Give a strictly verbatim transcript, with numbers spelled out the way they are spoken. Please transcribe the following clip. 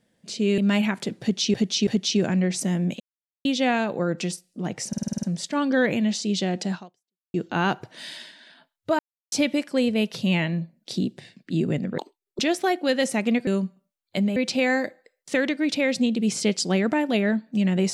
to, they might have to put you, put you, put you under some anesthesia or just like some, some stronger anesthesia to help you up. But typically they can keep you in the room. Just like with a second degree and they tear, third degree tears need to be stitched layer by layer. You know, they